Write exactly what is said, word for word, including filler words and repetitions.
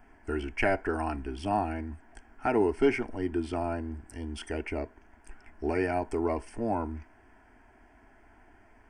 There's a chapter on design, how to efficiently design in SketchUp, lay out the rough form,